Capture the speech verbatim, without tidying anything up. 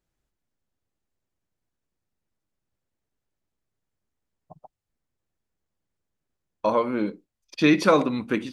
Abi şey çaldın mı peki?